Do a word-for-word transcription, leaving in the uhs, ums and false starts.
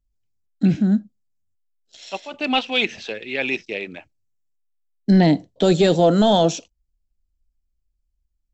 Mm-hmm. Οπότε μας βοήθησε, η αλήθεια είναι. Ναι, το γεγονός